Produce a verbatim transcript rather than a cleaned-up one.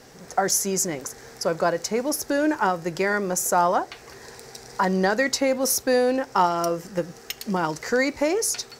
our seasonings. So I've got a tablespoon of the garam masala, another tablespoon of the mild curry paste,